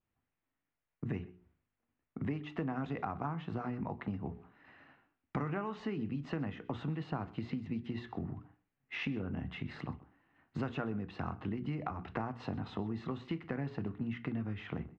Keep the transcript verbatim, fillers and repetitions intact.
Vy. Vy, čtenáři, a váš zájem o knihu. Prodalo se jí více než osmdesát tisíc výtisků. Šílené číslo. Začali mi psát lidi a ptát se na souvislosti, které se do knížky nevešly.